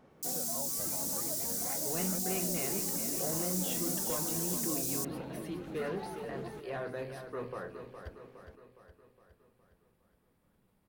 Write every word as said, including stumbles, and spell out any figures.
When pregnant, women should continue to use seat belts and airbags properly.